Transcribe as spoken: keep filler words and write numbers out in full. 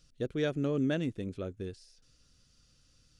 Yet we have known many things like this.